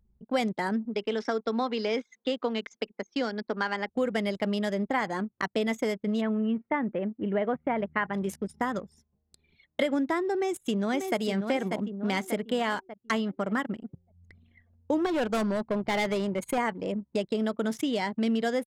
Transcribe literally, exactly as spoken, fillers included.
Cuenta de que los automóviles que con expectación tomaban la curva en el camino de entrada apenas se detenían un instante y luego se alejaban disgustados. Preguntándome si no estaría enfermo, me acerqué a, a informarme. Un mayordomo con cara de indeseable y a quien no conocía me miró desde